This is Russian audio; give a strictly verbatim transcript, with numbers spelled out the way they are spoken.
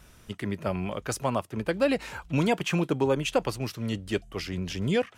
там, космонавтами и так далее. У меня почему-то была мечта, потому что у меня дед тоже инженер,